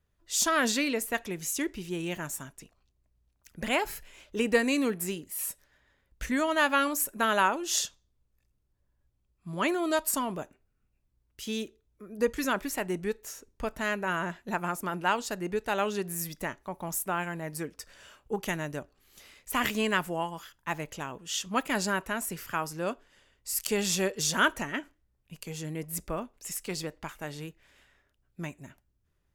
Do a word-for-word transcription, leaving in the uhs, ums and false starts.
changer le cercle vicieux puis vieillir en santé. Bref, les données nous le disent. Plus on avance dans l'âge, moins nos notes sont bonnes. Puis, de plus en plus, ça débute pas tant dans l'avancement de l'âge, ça débute à l'âge de dix-huit ans, qu'on considère un adulte au Canada. Ça n'a rien à voir avec l'âge. Moi, quand j'entends ces phrases-là, ce que je, j'entends et que je ne dis pas, c'est ce que je vais te partager maintenant.